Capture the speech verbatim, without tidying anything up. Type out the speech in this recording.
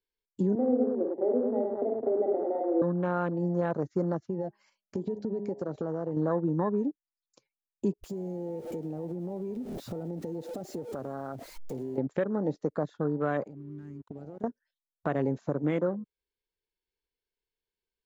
Y una de ellas, lo que trae una extra, fue la de una niña recién nacida que yo tuve que trasladar en la U B I móvil, y que en la U B I móvil solamente hay espacio para el enfermo, en este caso iba en una incubadora, para el enfermero,